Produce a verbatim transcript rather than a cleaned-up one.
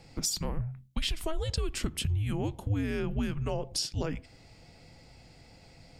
Snow, we should finally do a trip to New York where we're not, like,